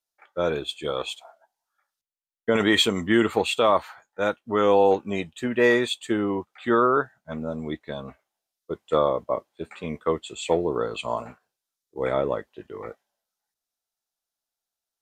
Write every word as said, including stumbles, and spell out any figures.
That is just going to be some beautiful stuff. That will need two days to cure, and then we can put uh, about fifteen coats of Solarez on it, the way I like to do it.